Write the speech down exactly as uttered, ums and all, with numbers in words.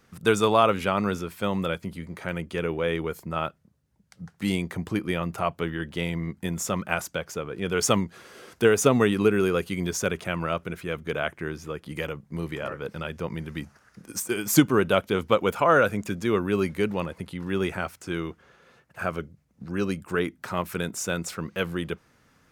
There's a lot of genres of film that I think you can kind of get away with not being completely on top of your game in some aspects of it. You know, there's some, there are some where you literally like you can just set a camera up, and if you have good actors, like you get a movie out of it. And I don't mean to be super reductive, but with horror, I think to do a really good one, I think you really have to have a really great confident sense from every de-